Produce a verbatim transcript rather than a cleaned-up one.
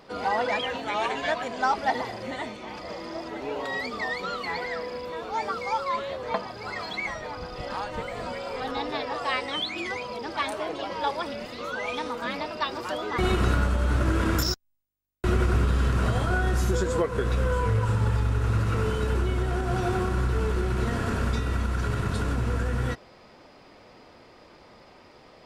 Rồi dạ chị này nó tin lót lên.วันนั้นน่ะน้องการนะพี่นุ๊กเดี๋ยวน้องการซื้อนี้เราก็เห็นสีสวยนะหม่าม้านะน้องการก็ซื้อมาThis is worth it.